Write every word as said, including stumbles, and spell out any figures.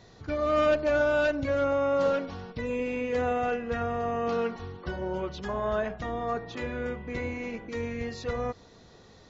God unknown, He alone calls my heart to be His own.